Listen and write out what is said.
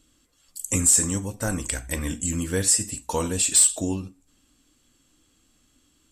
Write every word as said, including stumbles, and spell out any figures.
Enseñó botánica en el University College School.